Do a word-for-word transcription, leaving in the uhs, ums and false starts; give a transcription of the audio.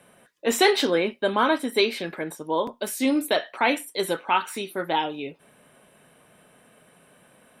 Essentially, the monetization principle assumes that price is a proxy for value.